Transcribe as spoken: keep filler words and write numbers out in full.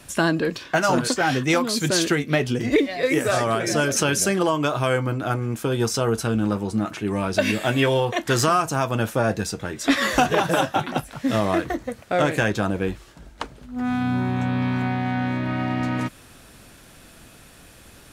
Standard. An old so, standard, the Oxford standard. Street medley. Yeah, exactly. Yes. All right, so so sing along at home and, and feel your serotonin levels naturally rise and your, and your desire to have an affair dissipates. Yes, all right. All right. Okay, Genevieve.